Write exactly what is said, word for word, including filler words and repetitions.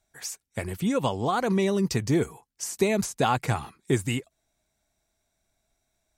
And if you have a lot of mailing to do, Stamps dot com is the